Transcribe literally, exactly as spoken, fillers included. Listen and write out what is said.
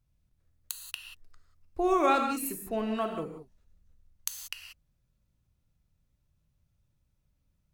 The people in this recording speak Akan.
Puro bi si pon no do.